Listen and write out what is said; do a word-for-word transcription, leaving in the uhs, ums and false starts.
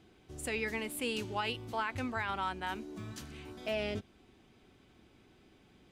So you're gonna see white, black, and brown on them. And